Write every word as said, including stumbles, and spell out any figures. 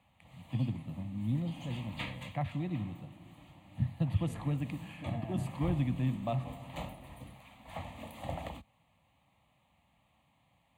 Tem muita gruta, né? Minas é cachoeira e gruta. Duas coisas que, duas coisas que tem bastante.